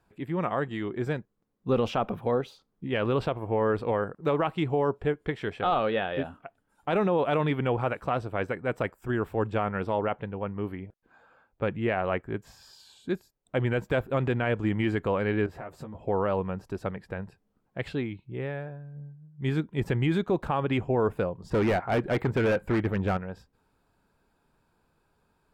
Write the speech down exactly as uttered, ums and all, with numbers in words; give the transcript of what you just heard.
If you want to argue, isn't Little Shop of Horrors? Yeah, Little Shop of Horrors or the Rocky Horror Pi- Picture Show. Oh, yeah, yeah. It, I don't know. I don't even know how that classifies. Like, that's like three or four genres all wrapped into one movie. But yeah, like it's, it's. I mean, that's def- undeniably a musical, and it does have some horror elements to some extent. Actually, yeah, music. It's a musical comedy horror film. So yeah, I, I consider that three different genres.